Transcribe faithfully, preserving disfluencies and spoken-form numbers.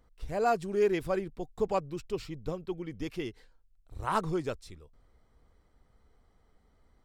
খেলা জুড়ে রেফারির পক্ষপাতদুষ্ট সিদ্ধান্তগুলি দেখে রাগ হয়ে যাচ্ছিল।